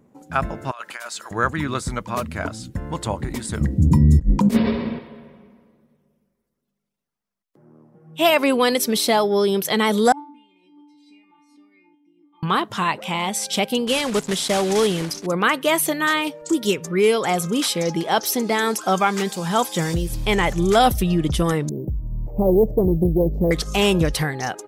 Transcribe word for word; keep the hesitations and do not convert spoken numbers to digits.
Apple Podcasts, or wherever you listen to podcasts. We'll talk at you soon. Hey everyone, it's Michelle Williams, and I love my podcast, Checking In with Michelle Williams, where my guests and I, we get real as we share the ups and downs of our mental health journeys, and I'd love for you to join me. Hey, it's going to be your church and your turn up.